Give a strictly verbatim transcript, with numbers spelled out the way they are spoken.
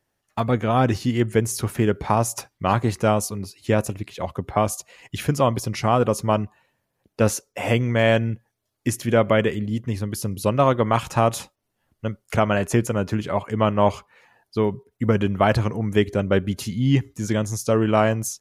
Aber gerade hier eben, wenn es zur Fehde passt, mag ich das und hier hat es halt wirklich auch gepasst. Ich finde es auch ein bisschen schade, dass man das Hangman ist wieder bei der Elite nicht so ein bisschen besonderer gemacht hat. Ne? Klar, man erzählt es dann natürlich auch immer noch so über den weiteren Umweg dann bei B T E, diese ganzen Storylines.